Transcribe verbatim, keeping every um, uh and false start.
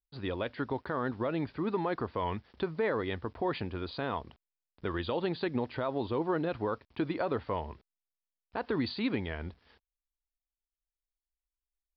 the electrical current running through the microphone to vary in proportion to the sound. The resulting signal travels over a network to the other phone. At the receiving end,